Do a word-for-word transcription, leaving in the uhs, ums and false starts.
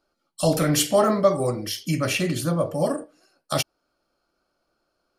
El transport en vagons i vaixells de vapor es